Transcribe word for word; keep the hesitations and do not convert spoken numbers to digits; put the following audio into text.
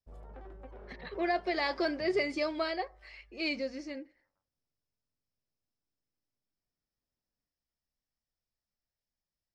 Una pelada con decencia humana y ellos dicen,